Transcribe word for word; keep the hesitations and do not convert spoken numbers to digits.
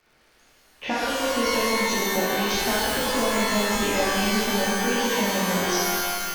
Tropical disturbances that reach tropical storm intensity are mainly from the free channel winds.